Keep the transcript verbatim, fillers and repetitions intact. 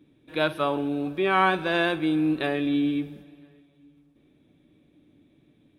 كفروا بعذاب أليم.